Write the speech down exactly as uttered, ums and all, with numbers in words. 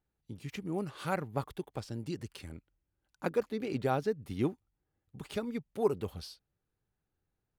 یہ چھ میون ہر وقتک پسندیدٕ کھین۔ اگر تُہۍ مےٚ اجازت دِیِو، بہٕ کھیمہٕ یہ پوٗرٕ دۄہس۔